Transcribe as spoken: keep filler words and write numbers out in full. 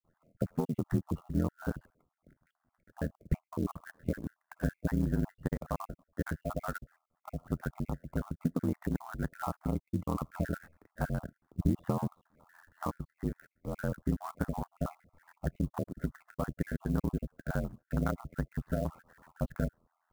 But most people feel that, that people assume that reason they are there's a lot of protection of the people need to know in the class how to develop uh, themselves, how to give uh, we want their own self. I think important to provide there to know that uh, they're not like yourself, that's good.